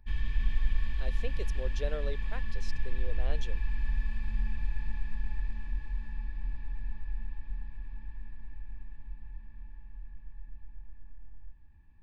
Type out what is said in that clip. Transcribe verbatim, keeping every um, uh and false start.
I think it's more generally practiced than you imagine.